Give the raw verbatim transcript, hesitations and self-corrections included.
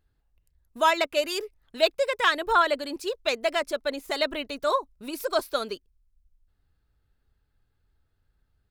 వాళ్ళ కెరీర్, వ్యక్తిగత అనుభవాల గురించి పెద్దగా చెప్పని సెలబ్రిటీతో విసుగొస్తోంది.